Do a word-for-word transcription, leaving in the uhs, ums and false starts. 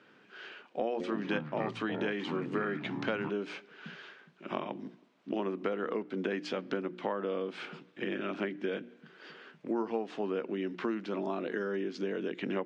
All through de- all three days were very competitive. Um, one of the better open dates I've been a part of, and I think that we're hopeful that we improved in a lot of areas there that can help